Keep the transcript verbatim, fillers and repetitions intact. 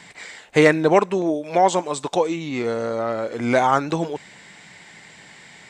هي ان برضو معظم اصدقائي آه، اللي عندهم